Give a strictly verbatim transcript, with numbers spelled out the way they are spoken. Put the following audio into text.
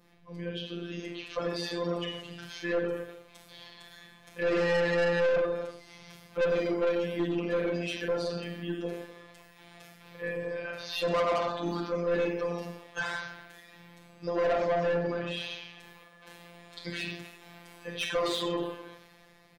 no meu tiozinho que faleceu na última quinta-feira. É, para mim, ele não era inspiração de vida. É, se chamava Arthur também, então não era Flamengo, mas enfim, ele descansou.